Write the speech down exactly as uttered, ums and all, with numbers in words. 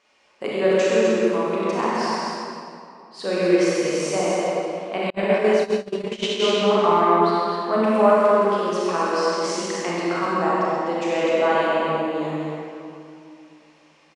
that you have truly performed your tasks. So Eurystheus said, and Heracles with neither shield nor arms went forth from the king's palace to seek and to combat the dread lion Oeneus.